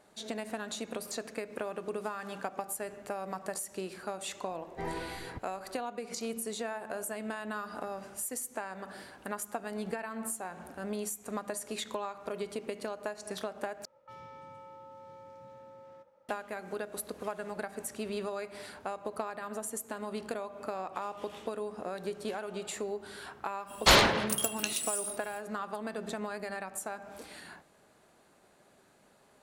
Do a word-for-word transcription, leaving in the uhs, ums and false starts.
Ještě finanční prostředky pro dobudování kapacit mateřských škol. Chtěla bych říct, že zejména systém nastavení garance míst v mateřských školách pro děti pětileté, čtyřleté, tak, jak bude postupovat demografický vývoj, pokládám za systémový krok a podporu dětí a rodičů a odstranění toho nešvaru, které zná velmi dobře moje generace.